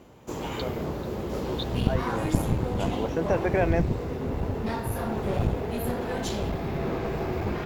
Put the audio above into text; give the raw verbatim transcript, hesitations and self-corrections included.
ايوه فاهمك فاهمك. بس انت الفكره ان انت